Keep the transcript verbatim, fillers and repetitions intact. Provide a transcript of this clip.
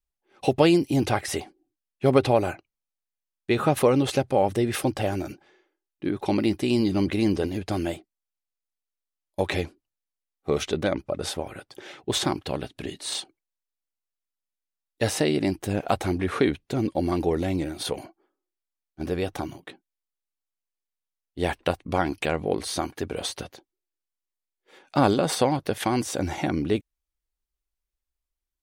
Hoppa in i en taxi. Jag betalar. Be chauffören att släppa av dig vid fontänen. Du kommer inte in genom grinden utan mig. Okej, okay. Hörs det dämpade svaret och samtalet bryts. Jag säger inte att han blir skjuten om han går längre än så. Men det vet han nog. Hjärtat bankar våldsamt i bröstet. Alla sa att det fanns en hemlig